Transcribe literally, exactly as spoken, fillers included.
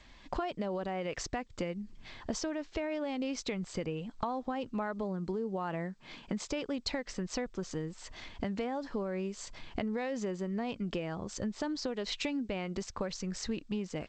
Quite not what I had expected. A sort of fairyland Eastern city, all white marble and blue water, and stately Turks in surplices, and veiled houris, and roses and nightingales, and some sort of string band discoursing sweet music.